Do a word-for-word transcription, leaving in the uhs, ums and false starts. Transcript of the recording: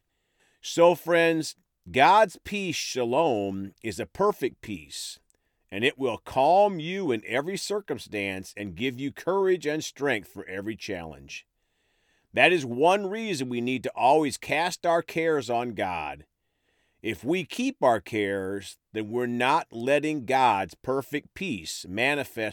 So, friends, God's peace, shalom, is a perfect peace, and it will calm you in every circumstance and give you courage and strength for every challenge. That is one reason we need to always cast our cares on God. If we keep our cares, then we're not letting God's perfect peace manifest